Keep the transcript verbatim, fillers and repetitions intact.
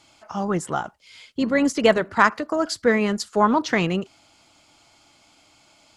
always love. He brings together practical experience, formal training,